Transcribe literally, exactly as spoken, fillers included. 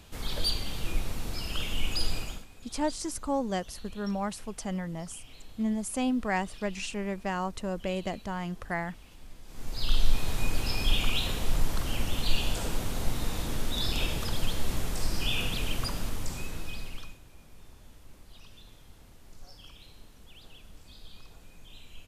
She touched his cold lips with remorseful tenderness, and in the same breath registered a vow to obey that dying prayer.